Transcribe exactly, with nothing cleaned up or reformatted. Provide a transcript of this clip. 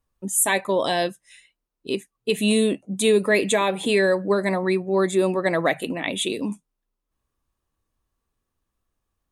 cycle of if if you do a great job here, we're going to reward you and we're going to recognize you.